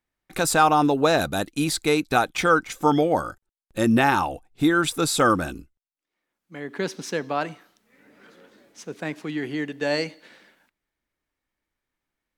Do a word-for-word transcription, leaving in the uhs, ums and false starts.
Check us out on the web at eastgate dot church for more. And now, here's the sermon. Merry Christmas, everybody. Merry Christmas. So thankful you're here today.